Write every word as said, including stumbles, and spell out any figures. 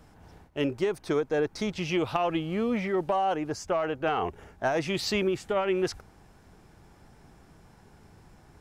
and give to it, that it teaches you how to use your body to start it down. As you see me starting this